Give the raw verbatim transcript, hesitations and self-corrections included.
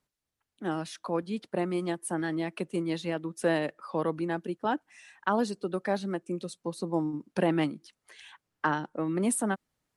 škodiť, premieňať sa na nejaké tie nežiaduce choroby napríklad, ale že to dokážeme týmto spôsobom premeniť. A mne sa na